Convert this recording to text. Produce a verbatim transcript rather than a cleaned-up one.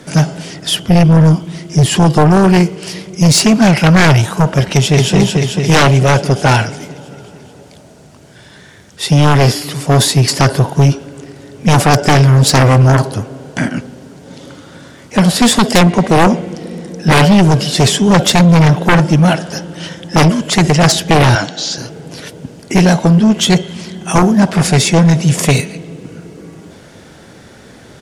esprimono il suo dolore insieme al rammarico perché Gesù è arrivato tardi. Signore, se tu fossi stato qui, mio fratello non sarebbe morto. E allo stesso tempo però l'arrivo di Gesù accende nel cuore di Marta la luce della speranza e la conduce a una professione di fede.